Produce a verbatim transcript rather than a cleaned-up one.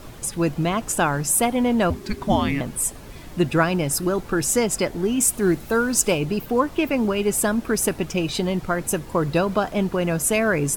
with Maxar set in a note to clients. The dryness will persist at least through Thursday before giving way to some precipitation in parts of Cordoba and Buenos Aires